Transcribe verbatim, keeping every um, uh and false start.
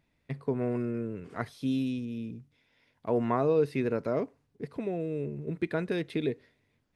Es como un ají ahumado, deshidratado. Es como un, un picante de Chile.